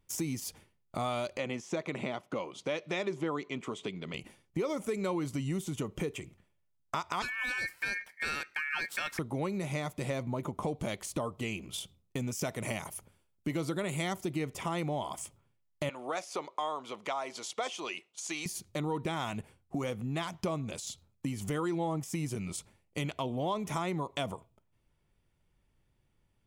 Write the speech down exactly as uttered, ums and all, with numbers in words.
cease uh, and his second half goes. That That is very interesting to me. The other thing, though, is the usage of pitching. I, I are going to have to have Michael Kopech start games in the second half because they're going to have to give time off and rest some arms of guys, especially Cease and Rodon, who have not done this these very long seasons in a long time or ever.